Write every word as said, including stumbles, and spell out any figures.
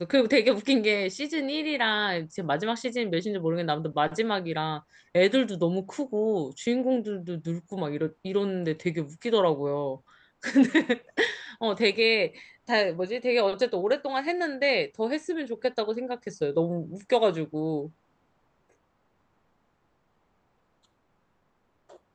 그리고 되게 웃긴 게 시즌 일이랑 지금 마지막 시즌 몇인지 모르겠는데 아무튼 마지막이랑 애들도 너무 크고 주인공들도 늙고 막 이러, 이러는데 되게 웃기더라고요. 근데 어 되게 다 뭐지? 되게 어쨌든 오랫동안 했는데 더 했으면 좋겠다고 생각했어요. 너무 웃겨가지고.